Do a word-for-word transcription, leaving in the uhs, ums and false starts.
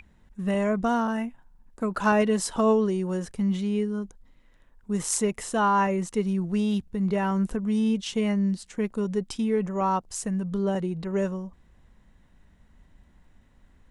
Thereby Cocytus wholly was congealed. With six eyes did he weep, and down three chins trickled the teardrops and the bloody drivel.